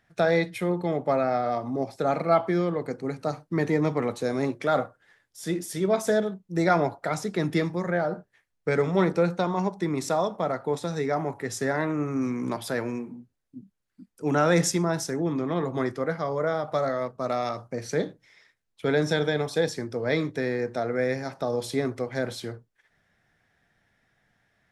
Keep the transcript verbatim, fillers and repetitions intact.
está hecho como para mostrar rápido lo que tú le estás metiendo por el H D M I. Claro, sí, sí va a ser, digamos, casi que en tiempo real, pero un monitor está más optimizado para cosas, digamos, que sean, no sé, un, una décima de segundo, ¿no? Los monitores ahora para, para P C suelen ser de, no sé, ciento veinte tal vez hasta doscientos hercios.